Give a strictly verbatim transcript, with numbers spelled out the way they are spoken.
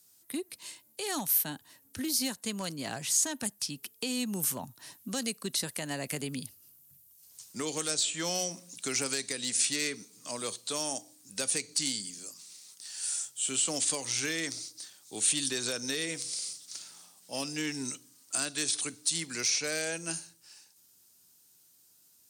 Et enfin, plusieurs témoignages sympathiques et émouvants. Bonne écoute sur Canal Académie. Nos relations que j'avais qualifiées en leur temps d'affectives se sont forgées au fil des années en une indestructible chaîne